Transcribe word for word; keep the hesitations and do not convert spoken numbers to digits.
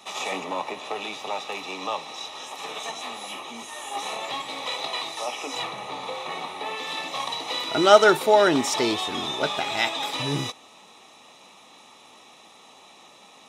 Exchange markets for at least the last eighteen months. Another foreign station. What the heck?